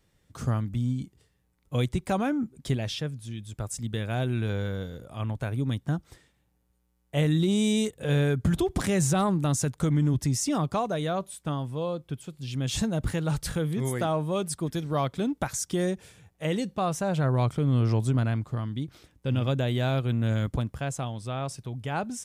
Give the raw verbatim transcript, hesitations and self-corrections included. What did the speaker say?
Crombie a été quand même, qui est la chef du, du Parti libéral euh, en Ontario maintenant, elle est euh, plutôt présente dans cette communauté-ci. Encore d'ailleurs, tu t'en vas tout de suite, j'imagine, après l'entrevue, oui. tu t'en vas du côté de Rockland parce que elle est de passage à Rockland aujourd'hui, Mme Crombie. Tu auras d'ailleurs une point de presse à onze heures, c'est au Gabs.